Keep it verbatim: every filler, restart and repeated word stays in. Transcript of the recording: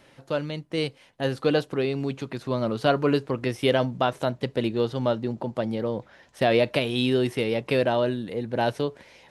Actualmente las escuelas prohíben mucho que suban a los árboles porque si era bastante peligroso, más de un compañero se había caído y se había quebrado el, el brazo